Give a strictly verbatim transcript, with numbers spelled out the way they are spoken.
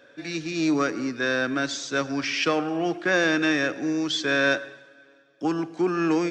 به وإذا مسه الشر كان يئوسا قل كل